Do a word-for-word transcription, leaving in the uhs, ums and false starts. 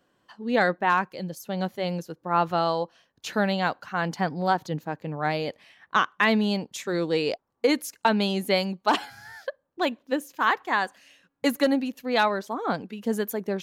We are back in the swing of things with Bravo churning out content left and fucking right. I, I mean, truly, it's amazing. But like this podcast is going to be three hours long because it's like there's